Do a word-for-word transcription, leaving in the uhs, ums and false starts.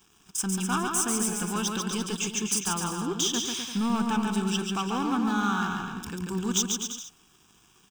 сомневаться из-за того, что где-то чуть-чуть стало лучше, но там, где уже поломано, как бы лучше